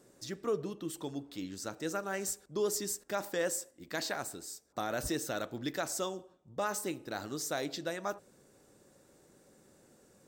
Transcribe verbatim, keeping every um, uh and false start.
de produtos como queijos artesanais, doces, cafés e cachaças. Para acessar a publicação, basta entrar no site da Emater.